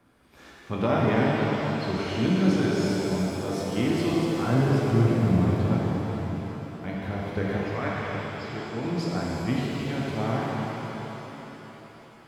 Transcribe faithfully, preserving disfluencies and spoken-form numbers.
Von daher, so schlimm es ist und was Jesus alles durchgemacht hat, ein Karfreitag ist für uns ein wichtiger Tag,